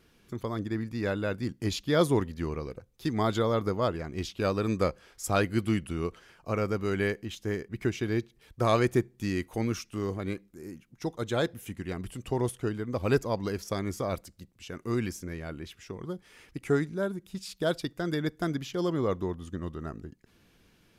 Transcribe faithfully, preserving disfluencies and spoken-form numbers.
falan gidebildiği yerler değil. Eşkıya zor gidiyor oralara. Ki maceralar da var yani, eşkıyaların da saygı duyduğu, arada böyle işte bir köşede davet ettiği, konuştuğu, hani çok acayip bir figür yani. Bütün Toros köylerinde Halet abla efsanesi artık gitmiş yani, öylesine yerleşmiş orada. Ve köylüler de hiç gerçekten devletten de bir şey alamıyorlar doğru düzgün o dönemde.